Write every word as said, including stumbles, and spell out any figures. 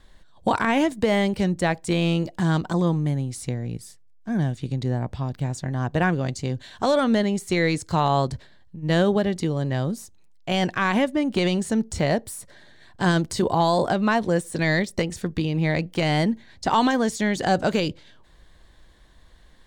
Well, I have been conducting um, a little mini series. I don't know if you can do that on a podcast or not, but I'm going to. A little mini series called Know What a Doula Knows. And I have been giving some tips um, to all of my listeners. Thanks for being here again. To all my listeners of, okay,